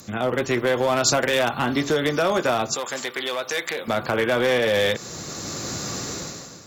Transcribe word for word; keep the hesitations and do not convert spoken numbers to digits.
Aurretik begoan azarrea handitu egin dago eta atzo jente pilo batek ba, kalera be